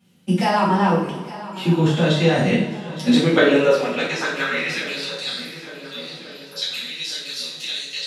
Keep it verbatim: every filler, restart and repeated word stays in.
ऐकायला आम्हाला आवडेल. ही गोष्ट अशी आहे म्हणजे मी पहिल्यांदाच म्हटलं की सगळ्या